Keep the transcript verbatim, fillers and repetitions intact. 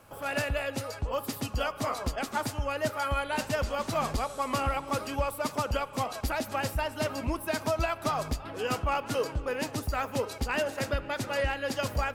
fẹlẹlẹnu òtútù dọkàn ẹka sún wọlé fáwọn alájẹbọkọ ọ̀pọ̀ máa rọkọ juwọ sọkọ dọkọ size by size level mú tẹkọ lọkọ èèyàn Pablo pèmí Gustavo láyé òṣègbè pẹpẹ yà lẹjọ fà.